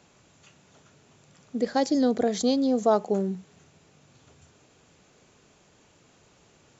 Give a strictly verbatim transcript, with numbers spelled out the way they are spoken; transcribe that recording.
дыхательное упражнение вакуум